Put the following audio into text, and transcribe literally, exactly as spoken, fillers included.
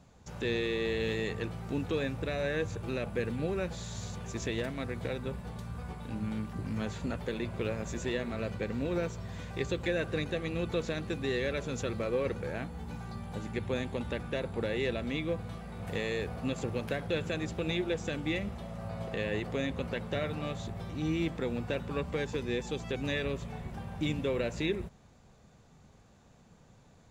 Este, el punto de entrada es Las Bermudas, así se llama, Ricardo. No es una película, así se llama, Las Bermudas. Y esto queda treinta minutos antes de llegar a San Salvador, ¿verdad? Así que pueden contactar por ahí al amigo. Eh, nuestros contactos están disponibles también. Eh, ahí pueden contactarnos y preguntar por los precios de esos terneros Indo Brasil.